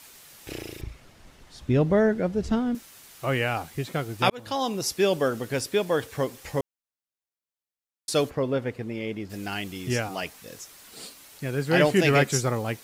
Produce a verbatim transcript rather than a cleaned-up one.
Spielberg of the time? Oh, yeah. Hitchcock was I would call him the Spielberg because Spielberg's pro, pro, so prolific in the eighties and nineties yeah. like this. Yeah, there's very few directors that are like